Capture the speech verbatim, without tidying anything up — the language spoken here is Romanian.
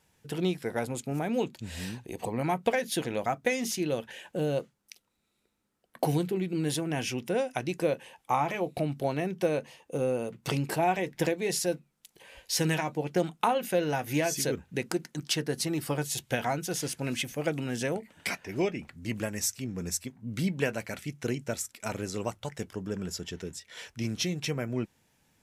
trânică, ca să nu spun mai mult. Uh-huh. E problema prețurilor, a pensiilor. Cuvântul lui Dumnezeu ne ajută, adică are o componentă uh, prin care trebuie să, să ne raportăm altfel la viață Sigur. decât cetățenii fără speranță, să spunem, și fără Dumnezeu? Categoric. Biblia ne schimbă, ne schimbă. Biblia, dacă ar fi trăit, ar, ar rezolva toate problemele societății. Din ce în ce mai mult